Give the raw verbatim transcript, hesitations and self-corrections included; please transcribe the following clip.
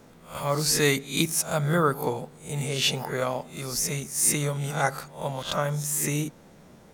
how to say it's a miracle in Haitian Creole. You say c'est un miracle one more time. C'est